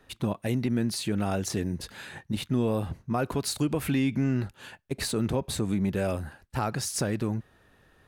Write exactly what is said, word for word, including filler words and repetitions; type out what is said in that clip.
nicht nur eindimensional sind, nicht nur mal kurz drüber fliegen, ex und hop, so wie mit der Tageszeitung,